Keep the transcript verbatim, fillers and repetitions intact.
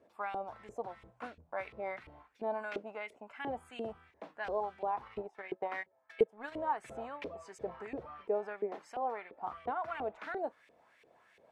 from this little boot right here. And I don't know if you guys can kind of see that little black piece right there. It's really not a seal, it's just a boot that goes over your accelerator pump. Not when I would turn the